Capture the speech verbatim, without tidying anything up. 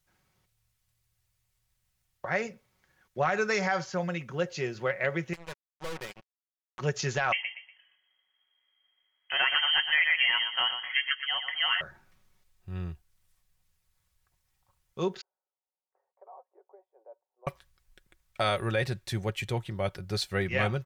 Right? Why do they have so many glitches where everything that's floating glitches out? Hmm. Oops. Can I ask you a question that's not uh, related to what you're talking about at this very yeah. moment?